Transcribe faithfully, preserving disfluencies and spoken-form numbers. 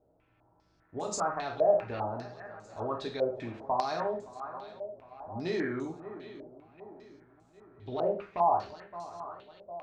Once I have that done, I want to go to File, New, Blank File.